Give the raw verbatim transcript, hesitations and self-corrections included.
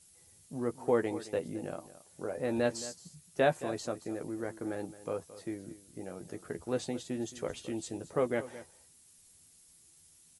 recordings that you know. Right. And that's definitely something that we recommend both to, you know, the critical listening students, to our students in the program.